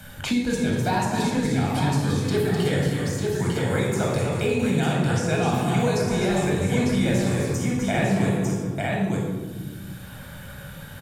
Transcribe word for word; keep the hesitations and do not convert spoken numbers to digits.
Cheapest and fastest shipping options for different carriers. With the rates up to eighty-nine percent off U S P S and U P S rates. And with, and with.